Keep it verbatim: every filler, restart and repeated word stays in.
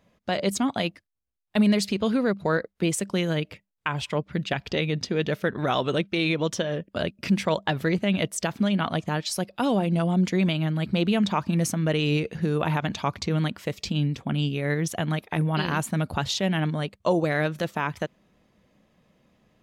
But it's not like, I mean, there's people who report basically like astral projecting into a different realm and like being able to like control everything. It's definitely not like that. It's just like, oh, I know I'm dreaming. And like, maybe I'm talking to somebody who I haven't talked to in like fifteen, twenty years. And like, I want to mm. ask them a question and I'm like aware of the fact that